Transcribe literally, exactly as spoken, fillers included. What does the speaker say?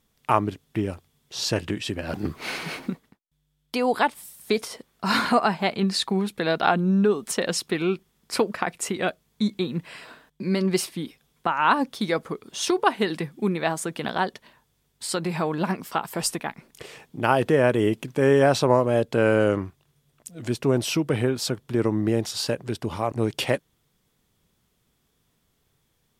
Ahmed bliver sat løs i verden. Det er jo ret fedt at have en skuespiller, der er nødt til at spille to karakterer i en. Men hvis vi bare kigger på superhelte-universet generelt, så det her jo langt fra første gang. Nej, det er det ikke. Det er som om, at øh, hvis du er en superhelt, så bliver du mere interessant, hvis du har noget kan.